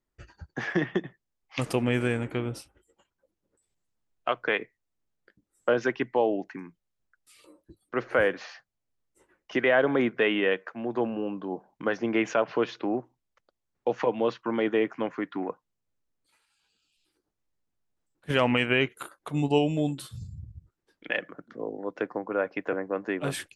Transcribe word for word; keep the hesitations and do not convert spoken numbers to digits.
Não estou uma ideia na cabeça. Ok. Vamos aqui para o último. Preferes criar uma ideia que muda o mundo, mas ninguém sabe que foste tu? Ou famoso por uma ideia que não foi tua? Criar uma ideia que, que mudou o mundo. É, vou, vou ter que concordar aqui também contigo. Acho que